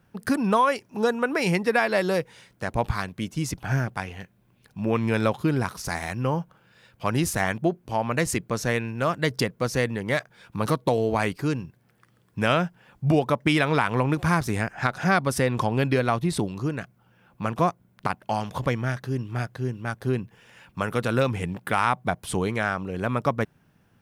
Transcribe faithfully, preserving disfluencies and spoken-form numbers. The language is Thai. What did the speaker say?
ขึ้นน้อยเงินมันไม่เห็นจะได้อะไรเลยแต่พอผ่านปีที่สิบห้าไปฮะมวลเงินเราขึ้นหลักแสนเนาะพอนี้แสนปุ๊บพอมันได้ สิบเปอร์เซ็นต์ เนาะได้ เจ็ดเปอร์เซ็นต์ อย่างเงี้ยมันก็โตไวขึ้นเนาะบวกกับปีหลังๆลองนึกภาพสิฮะหัก ห้าเปอร์เซ็นต์ ของเงินเดือนเราที่สูงขึ้นอ่ะมันก็ตัดออมเข้าไปมากขึ้นมากขึ้นมากขึ้นมันก็จะเริ่มเห็นกราฟแบบสวยงามเลยแล้วมันก็ไป